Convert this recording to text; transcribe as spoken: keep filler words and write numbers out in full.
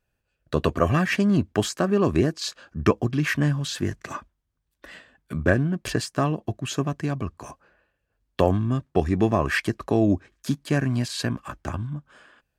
Toto prohlášení postavilo věc do odlišného světla. Ben přestal okusovat jablko. Tom pohyboval štětkou titěrně sem a tam